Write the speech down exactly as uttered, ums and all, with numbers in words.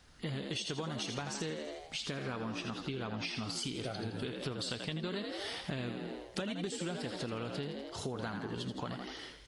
اشتباه نشه، بحث بیشتر روانشناختی و روانشناسی تو اضطراب ساکن داره، ولی به صورت اختلالات خوردن بروز میکنه.